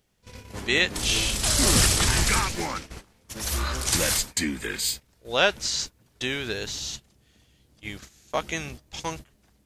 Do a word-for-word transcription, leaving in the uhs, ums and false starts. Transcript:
Bitch. Got one. Let's do this. Let's do this. You fucking punk